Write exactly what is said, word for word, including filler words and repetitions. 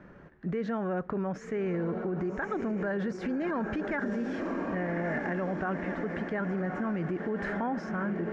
Déjà, on va commencer au départ. Donc, bah, je suis née en Picardie. Euh, alors, on parle plus trop de Picardie maintenant, mais des Hauts-de-France, hein,